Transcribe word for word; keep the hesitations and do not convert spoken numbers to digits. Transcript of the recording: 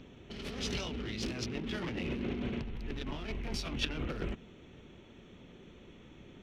First Hell Priest has been terminated. The demonic consumption of Earth